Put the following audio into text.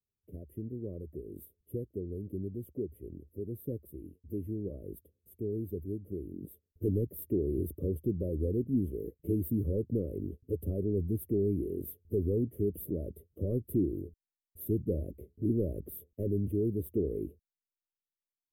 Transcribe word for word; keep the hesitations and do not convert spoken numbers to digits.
Captioned eroticas. Check the link in the description for the sexy, visualized stories of your dreams. The next story is posted by Reddit user Casey Hart nine. The title of the story is The Road Trip Slut, Part two. Sit back, relax, and enjoy the story.